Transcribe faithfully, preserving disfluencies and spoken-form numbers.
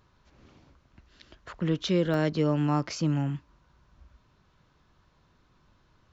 включи радио максимум